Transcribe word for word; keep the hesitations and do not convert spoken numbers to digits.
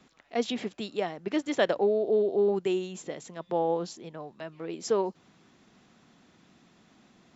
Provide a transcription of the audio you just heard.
S G fifty ya, because these are the old old old days that Singapore's you know memory. So